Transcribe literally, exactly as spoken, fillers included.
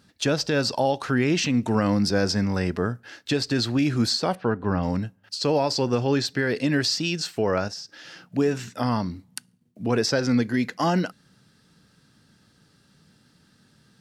Just as all creation groans as in labor, just as we who suffer groan, so also the Holy Spirit intercedes for us with um, what it says in the Greek, un